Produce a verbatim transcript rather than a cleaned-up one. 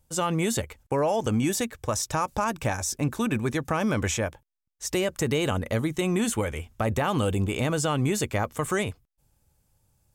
Amazon Music for all the music plus top podcasts included with your Prime membership. Stay up to date on everything newsworthy by downloading the Amazon Music app for free